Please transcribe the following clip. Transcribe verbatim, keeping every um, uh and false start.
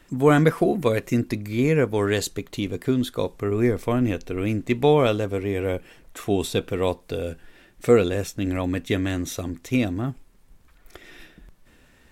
Vår ambition var att integrera våra respektive kunskaper och erfarenheter och inte bara leverera två separata föreläsningar om ett gemensamt tema.